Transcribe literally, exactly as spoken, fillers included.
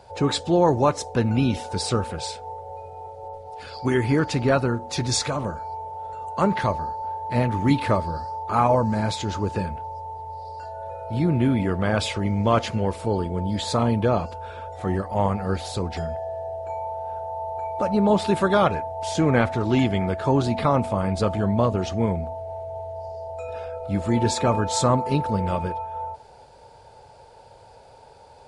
to explore what's beneath the surface. We're here together to discover, uncover, and recover our masters within. You knew your mastery much more fully when you signed up for your on-earth sojourn. But you mostly forgot it soon after leaving the cozy confines of your mother's womb. You've rediscovered some inkling of it